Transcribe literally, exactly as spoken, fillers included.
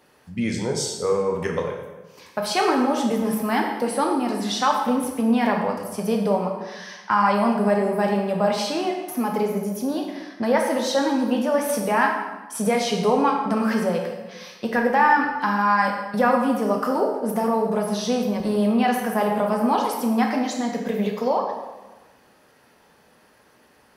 Бизнес э, в Гербалайф. Вообще мой муж бизнесмен, то есть он мне разрешал, в принципе, не работать, сидеть дома. А, и он говорил: вари мне борщи, смотри за детьми. Но я совершенно не видела себя, сидящей дома, домохозяйкой. И когда а, я увидела клуб «Здоровый образ жизни», и мне рассказали про возможности, меня, конечно, это привлекло.